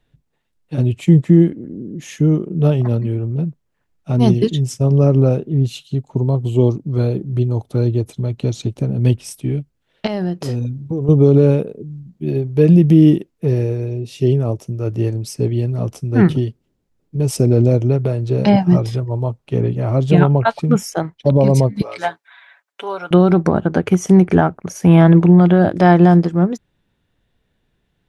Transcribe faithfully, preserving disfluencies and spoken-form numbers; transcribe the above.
Yani çünkü şuna inanıyorum ben. Hani Nedir? insanlarla ilişki kurmak zor ve bir noktaya getirmek gerçekten emek istiyor. Evet. Ee, Bunu böyle e, belli bir e, şeyin altında diyelim, seviyenin Hı, altındaki meselelerle bence evet. harcamamak gerek. Yani Ya harcamamak için haklısın. çabalamak lazım. Kesinlikle. Doğru doğru bu arada. Kesinlikle haklısın. Yani bunları değerlendirmemiz